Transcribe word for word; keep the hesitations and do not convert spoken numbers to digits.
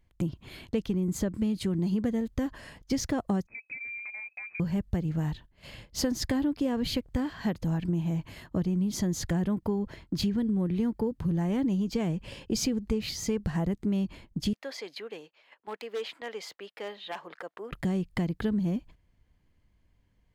लेकिन इन सब में जो नहीं बदलता, जिसका औचित्य वो है परिवार। संस्कारों की आवश्यकता हर दौर में है और इन्हीं संस्कारों को, जीवन मूल्यों को भुलाया नहीं जाए, इसी उद्देश्य से भारत में जीतों से जुड़े मोटिवेशनल स्पीकर राहुल कपूर का एक कार्यक्रम है